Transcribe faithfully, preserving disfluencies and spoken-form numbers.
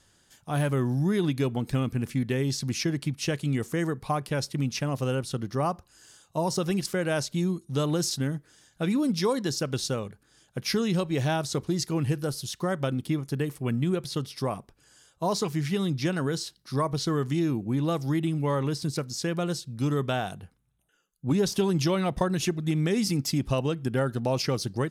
I have a really good one coming up in a few days, so be sure to keep checking your favorite podcast streaming channel for that episode to drop. Also, I think it's fair to ask you, the listener, have you enjoyed this episode? I truly hope you have, so please go and hit that subscribe button to keep up to date for when new episodes drop. Also, if you're feeling generous, drop us a review. We love reading what our listeners have to say about us, good or bad. We are still enjoying our partnership with the amazing TeePublic. The Derek Duvall Show is a great